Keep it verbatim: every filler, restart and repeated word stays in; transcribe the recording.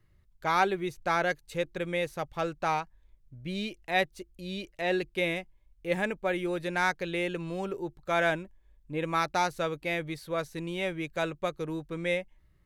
काल विस्तारक क्षेत्रमे सफलता बीएचइएल केँ एहन परियोजनाक लेल मूल उपकरण निर्मातासभकेँ विश्वसनीय विकल्पक रूपमे